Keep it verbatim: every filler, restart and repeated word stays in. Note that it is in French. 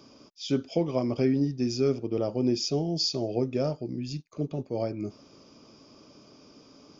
Ce programme réunit des œuvres de la Renaissance en regard aux musiques contemporaines.